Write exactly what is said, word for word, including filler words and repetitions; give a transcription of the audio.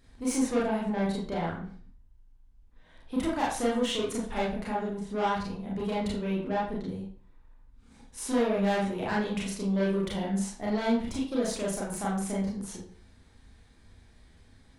This is what I have noted down. He took up several sheets of paper covered with writing and began to read rapidly, slurring over the uninteresting legal terms and laying particular stress on some sentences.